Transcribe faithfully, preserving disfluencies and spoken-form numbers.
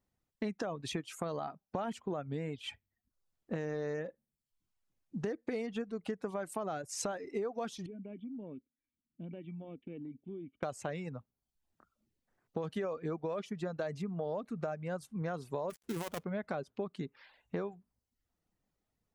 Então, deixa eu te falar, particularmente, é, depende do que tu vai falar. Sa- Eu gosto de andar de moto. Andar de moto, ele inclui ficar saindo? Porque ó, eu gosto de andar de moto, dar minhas, minhas voltas e voltar para minha casa. Por quê? Eu